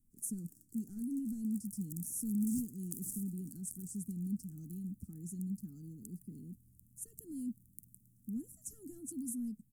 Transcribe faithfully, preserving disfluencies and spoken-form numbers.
So we are going to divide into teams. So immediately it's going to be an us versus them mentality and partisan mentality that we've created. Secondly, what if the town council was like,